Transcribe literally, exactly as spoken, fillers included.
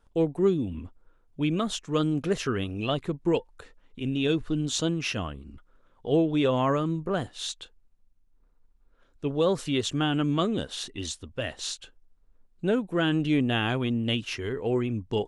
or groom, we must run glittering like a brook in the open sunshine, or we are unblessed. The wealthiest man among us is the best. No grandeur now in nature or in book